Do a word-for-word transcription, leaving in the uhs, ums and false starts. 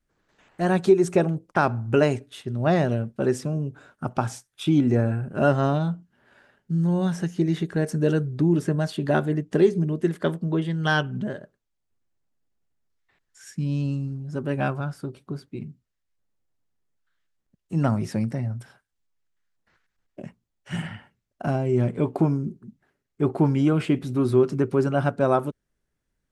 Era aqueles que eram um tablete, não era? Parecia um, uma pastilha. Aham. Nossa, aquele chiclete dela duro. Você mastigava ele três minutos, ele ficava com gosto de nada. Sim, você pegava açúcar e cuspia. E não, isso eu entendo. Ai, ai, eu, com, eu comia os chips dos outros e depois ainda rapelava